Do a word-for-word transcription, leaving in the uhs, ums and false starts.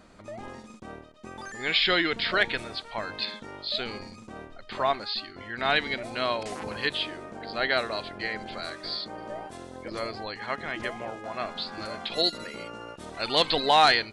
I'm gonna show you a trick in this part soon. I promise you. You're not even gonna know what hit you, because I got it off of GameFAQs. Because I was like, how can I get more one-ups? And then it told me. I'd love to lie and